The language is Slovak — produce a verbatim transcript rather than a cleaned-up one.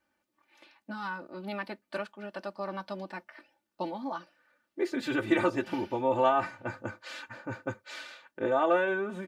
No a vnímate trošku, že táto korona tomu tak pomohla? Myslím si, že výrazne tomu pomohla. Ale